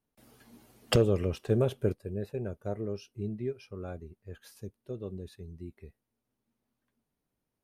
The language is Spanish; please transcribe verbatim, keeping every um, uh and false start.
Todos los temas pertenecen a Carlos Indio Solari, excepto donde se indique.